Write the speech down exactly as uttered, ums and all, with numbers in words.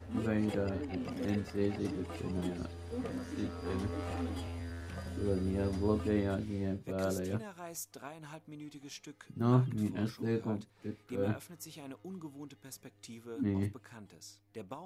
venga in sesi befindet über mir wurde ja hier das Trainerreis dreieinhalbminütige Stück no, dem eröffnet sich eine ungewohnte Perspektive nee. auf Bekanntes. Der Bau